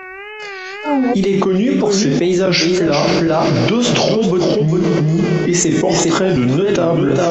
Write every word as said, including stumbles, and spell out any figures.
Il est connu pour ses paysages plats, d'Ostrobothnie et ses portraits de notables.